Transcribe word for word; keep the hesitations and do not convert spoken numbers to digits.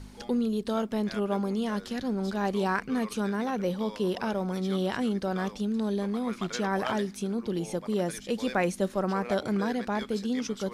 Umilitor pentru România, chiar în Ungaria, Naționala de Hockey a României a intonat imnul neoficial al ținutului secuiesc. Echipa este formată în mare parte din jucători